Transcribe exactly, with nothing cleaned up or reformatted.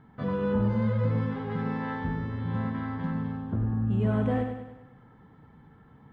여덟